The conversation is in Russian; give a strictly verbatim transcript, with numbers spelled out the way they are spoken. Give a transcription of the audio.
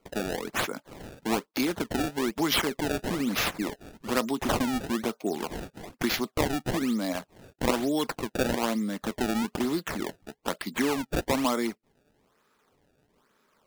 покупается. Вот. И это требует большей оперативности в работе самих ледоколов. То есть вот та рутинная проводка караванная, к которой мы привыкли, так идем по Помары,